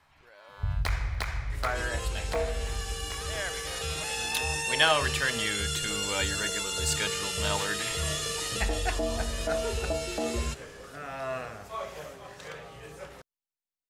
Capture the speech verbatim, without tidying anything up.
Fire X-Men. There we go. We now return you to uh, your regularly scheduled Mallard. uh.